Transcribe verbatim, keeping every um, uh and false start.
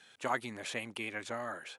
jogging the same gait as ours.